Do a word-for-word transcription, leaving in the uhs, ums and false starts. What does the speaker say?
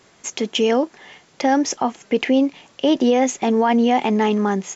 to jail, terms of between eight years and one year and nine months.